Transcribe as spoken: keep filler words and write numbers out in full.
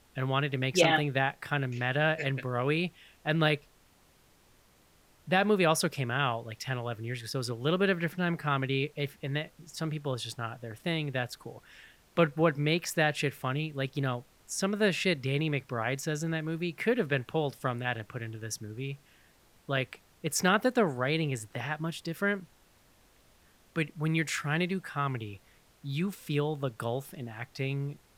and wanted to make yeah. something that kind of meta and bro-y. And like, that movie also came out like ten, eleven years ago. So it was a little bit of a different time comedy. If, and that, some people, it's just not their thing. That's cool. But what makes that shit funny, like, you know, some of the shit Danny McBride says in that movie could have been pulled from that and put into this movie. Like, it's not that the writing is that much different, but when you're trying to do comedy, you feel the gulf in acting